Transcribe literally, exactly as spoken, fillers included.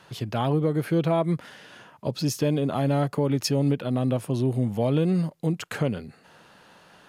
darüber geführt haben, ob sie es denn in einer Koalition miteinander versuchen wollen und können.